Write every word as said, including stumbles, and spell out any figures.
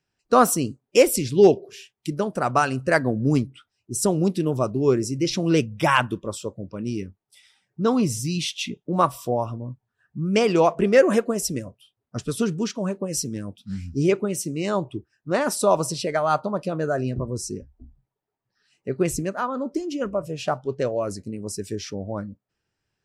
Então, assim, esses loucos que dão trabalho, entregam muito e são muito inovadores e deixam um legado para a sua companhia, não existe uma forma melhor. Primeiro, o reconhecimento. As pessoas buscam reconhecimento. Uhum. E reconhecimento não é só você chegar lá, toma aqui uma medalhinha para você. Reconhecimento, ah, mas não tem dinheiro para fechar apoteose que nem você fechou, Rony.